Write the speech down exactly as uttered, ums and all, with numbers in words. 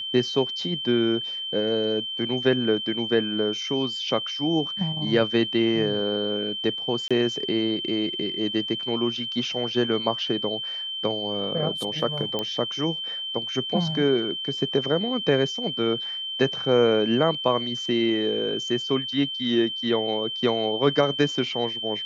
des sorties de, euh, de nouvelles, de nouvelles choses chaque jour. Il y avait des, Mm. euh, des process et, et- et- et des technologies qui changeaient le marché dans, dans, Oui, euh, dans chaque, absolument. dans chaque jour. Donc, je pense Mm. que, que c'était vraiment intéressant de, d'être euh, l'un parmi ces, euh, ces soldiers qui, qui ont, qui ont regardé ce changement.